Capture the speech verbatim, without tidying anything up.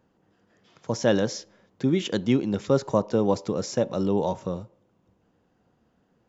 for sellers to reach a deal in the first quarter was to accept a low offer